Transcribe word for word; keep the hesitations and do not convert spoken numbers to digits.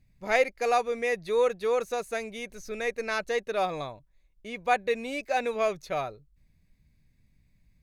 भरि क्लबमे जोर जोरसँ सङ्गीत सुनैत नाचैत रहलहुँ। ई बड्ड नीक अनुभव छल।